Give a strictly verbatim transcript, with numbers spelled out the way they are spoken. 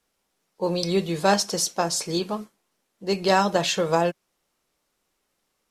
Au milieu du vaste espace libre, des gardes à cheval.